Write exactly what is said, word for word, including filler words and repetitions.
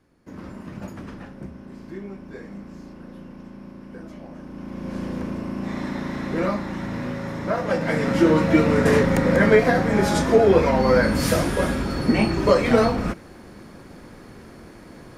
Doing things that's hard. You know? Not like I enjoy doing it. I mean, happiness is cool and all of that stuff, but, but you know.